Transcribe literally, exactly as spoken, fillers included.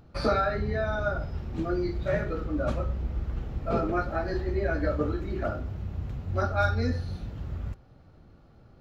Saya saya berpendapat uh, Mas Anies ini agak berlebihan. Mas Anies